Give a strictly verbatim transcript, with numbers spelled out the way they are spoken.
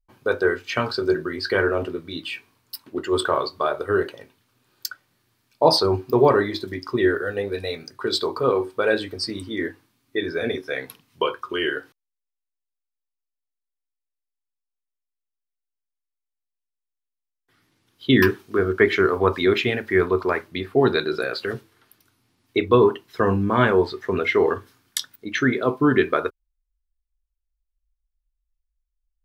that there's chunks of the debris scattered onto the beach, which was caused by the hurricane. Also, the water used to be clear, earning the name the Crystal Cove, but as you can see here, it is anything but clear. Here, we have a picture of what the Oceana Pier looked like before the disaster. A boat thrown miles from the shore, a tree uprooted by the